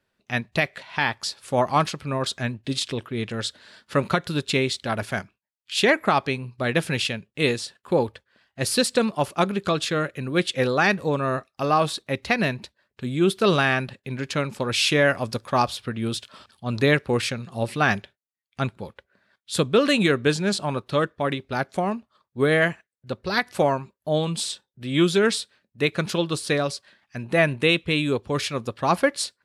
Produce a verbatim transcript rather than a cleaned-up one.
and tech hacks for entrepreneurs and digital creators from cut to the chase dot f m. Sharecropping, by definition, is, quote, a system of agriculture in which a landowner allows a tenant to use the land in return for a share of the crops produced on their portion of land, unquote. So building your business on a third-party platform where the platform owns the users, they control the sales, and then they pay you a portion of the profits,